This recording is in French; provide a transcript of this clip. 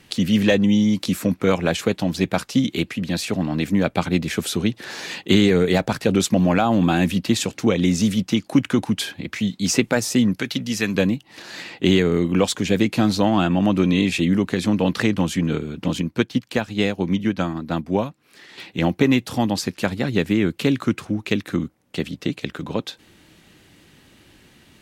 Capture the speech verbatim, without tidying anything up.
qui vivent la nuit, qui font peur. La chouette en faisait partie. Et puis, bien sûr, on en est venu à parler des chauves-souris. Et, euh, et à partir de ce moment-là, on m'a invité surtout à les éviter coûte que coûte. Et puis, il s'est passé une petite dizaine d'années. Et euh, lorsque j'avais quinze ans, à un moment donné, j'ai eu l'occasion d'entrer dans une dans une petite carrière au milieu d'un, d'un bois. Et en pénétrant dans cette carrière, il y avait quelques trous, quelques cavités, quelques grottes.